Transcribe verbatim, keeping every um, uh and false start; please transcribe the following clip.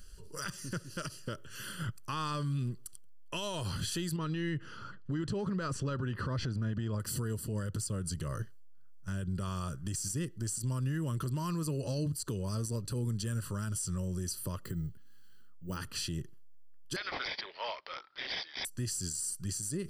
um, oh, she's my new. We were talking about celebrity crushes maybe like three or four episodes ago. And uh, this is it. This is my new one because mine was all old school. I was like talking Jennifer Aniston, all this fucking whack shit. Jennifer's still hot, but this is this is this is it.